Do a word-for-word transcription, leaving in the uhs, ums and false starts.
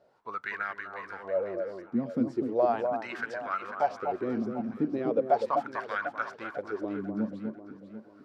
Will it be an R B one? The offensive line, the defensive line, the best of the game. I think they are the best offensive line, the best defensive line.